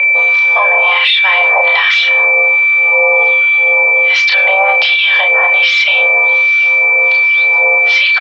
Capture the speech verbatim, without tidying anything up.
ihr schweifen lasse, wirst du meine Tiere gar nicht sehen. Sie